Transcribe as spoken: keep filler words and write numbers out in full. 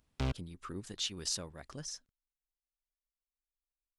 Can you prove that she was so reckless?